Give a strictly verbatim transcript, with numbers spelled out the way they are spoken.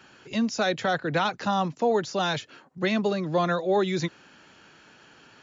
insidetracker.com forward slash rambling runner or using